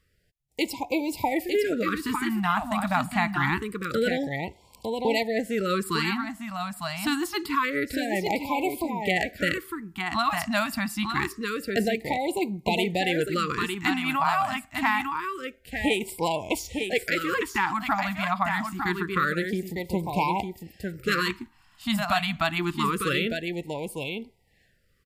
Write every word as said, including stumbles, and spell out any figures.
It's it was hard for me to watch this and not think about Cat Grant. Think about Cat Grant. A little. Whenever I see Lois Lane. Whenever I see Lois Lane. So this entire time, so this entire I kind of forget I kind of forget Lois that knows her secret. Lois knows her and secret. And like Kara's like buddy like, buddy with like, Lois. Buddy buddy and meanwhile, with Lois. Like Cat, and meanwhile, like Cat hates Lois. Hates like Lois. I feel like that would like, probably be a harder secret for Kara to keep from Cat. That like she's buddy buddy with Lois Lane. Buddy with Lois Lane.